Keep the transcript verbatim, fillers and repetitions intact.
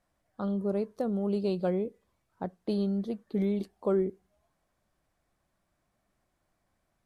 அங்குரைத்த மூலிகைகள் அட்டியின்றிக் கிள்ளிக்கொள்!